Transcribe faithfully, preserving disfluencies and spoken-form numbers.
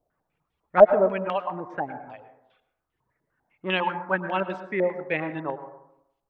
Right? So when we're not on the same page. You know, when, when one of us feels abandoned or